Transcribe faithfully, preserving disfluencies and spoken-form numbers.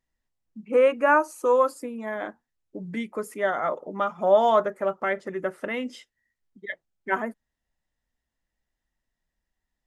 regaçou assim a, o bico, assim, a, a- uma roda, aquela parte ali da frente. E a carro